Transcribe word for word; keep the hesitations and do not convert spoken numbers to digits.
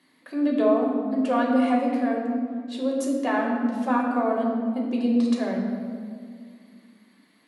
Closing the door and drawing the heavy curtain, she would sit down in the far corner and begin to turn.